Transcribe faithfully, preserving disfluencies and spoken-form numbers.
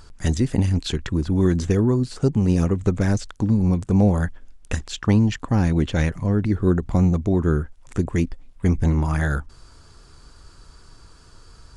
As if in answer to his words, there rose suddenly out of the vast gloom of the moor that strange cry which I had already heard upon the border of the great Rimpin Mire.